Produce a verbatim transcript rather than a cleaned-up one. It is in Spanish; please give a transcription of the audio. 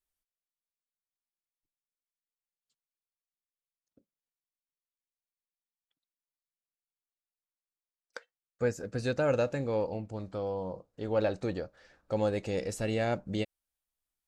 Pues, pues yo la verdad tengo un punto igual al tuyo, como de que estaría bien